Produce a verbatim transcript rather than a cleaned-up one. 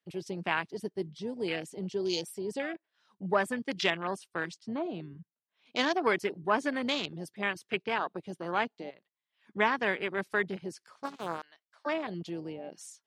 interesting fact is that the Julius in Julius Caesar wasn't the general's first name. In other words, it wasn't a name his parents picked out because they liked it. Rather, it referred to his clan, Clan Julius.